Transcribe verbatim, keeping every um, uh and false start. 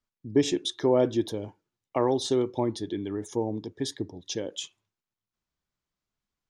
Bishops coadjutor are also appointed in the Reformed Episcopal Church.